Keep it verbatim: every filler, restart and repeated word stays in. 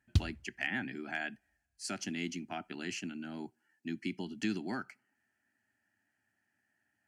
like Japan, who had such an aging population and no new people to do the work.